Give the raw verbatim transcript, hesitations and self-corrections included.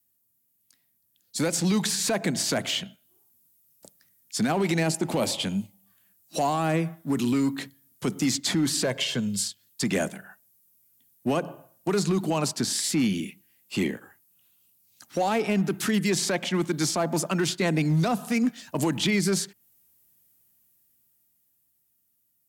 So that's Luke's second section. So now we can ask the question, why would Luke put these two sections together? What, what does Luke want us to see here? Why end the previous section with the disciples understanding nothing of what Jesus